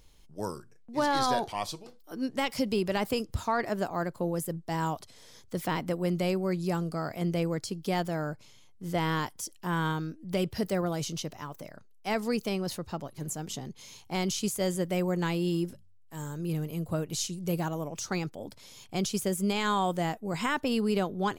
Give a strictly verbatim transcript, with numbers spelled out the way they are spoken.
word. Is, well, is that possible? That could be, but I think part of the article was about the fact that when they were younger and they were together, that um, they put their relationship out there. Everything was for public consumption. And she says that they were naive, um, you know, in end quote, she, they got a little trampled. And she says now that we're happy, we don't want